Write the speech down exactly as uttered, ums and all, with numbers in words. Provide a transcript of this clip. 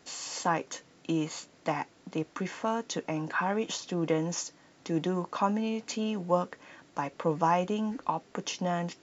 side is that they prefer to encourage students to do community work by providing opportunities